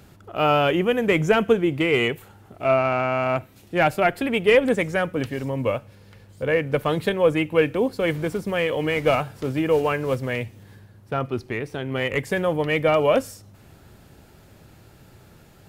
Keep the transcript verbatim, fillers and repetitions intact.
uh, even in the example we gave, uh, yeah. So, actually we gave this example if you remember, right, the function was equal to. So, if this is my omega, so zero one was my sample space and my xn of omega was